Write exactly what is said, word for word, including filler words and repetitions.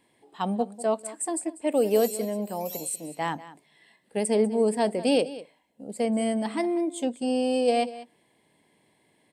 반복적 착상 실패로 이어지는 경우들이 있습니다. 그래서 일부 의사들이 요새는 한 주기에